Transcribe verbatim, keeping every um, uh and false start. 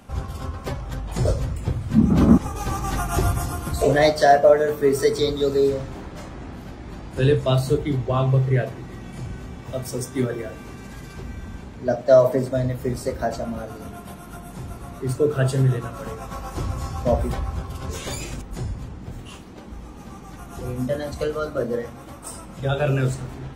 सुना है चाय पाउडर फिर से चेंज हो गई है। पहले पाँच सौ की वाघ बकरी आती थी, अब सस्ती वाली आती है। लगता है ऑफिस बॉय ने फिर से खाचा मार दिया। इसको खाचे में लेना पड़ेगा। कॉफी इंटरनेशनल बहुत बज रहे हैं, क्या करना है उसका?